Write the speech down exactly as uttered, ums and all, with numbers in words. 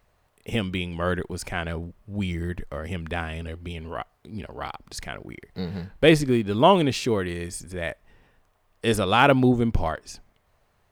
him being murdered was kind of weird, or him dying or being ro- you know robbed is kind of weird. Mm-hmm. Basically, the long and the short is that there's a lot of moving parts.